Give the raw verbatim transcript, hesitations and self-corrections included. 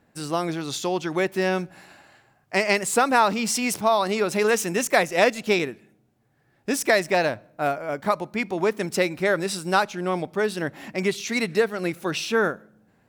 as long as there's a soldier with him. And, and somehow he sees Paul and he goes, hey, listen, this guy's educated. This guy's got a, a, a couple people with him taking care of him. This is not your normal prisoner, and gets treated differently for sure.